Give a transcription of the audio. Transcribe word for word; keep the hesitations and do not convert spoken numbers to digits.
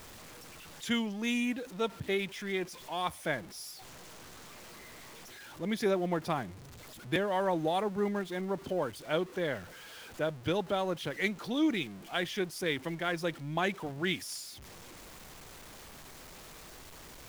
to lead the Patriots offense. Let me say that one more time. There are a lot of rumors and reports out there that Bill Belichick, including, I should say, from guys like Mike Reese,